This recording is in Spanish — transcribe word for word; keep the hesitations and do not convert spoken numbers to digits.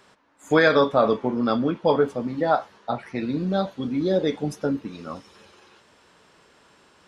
Fue adoptado por una muy pobre familia argelina judía de Constantino.